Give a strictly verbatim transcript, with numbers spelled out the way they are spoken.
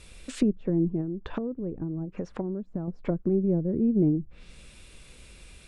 A feature in him, totally unlike his former self, struck me the other evening.